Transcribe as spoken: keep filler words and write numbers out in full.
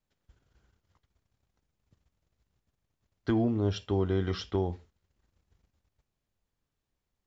ты умная что ли или что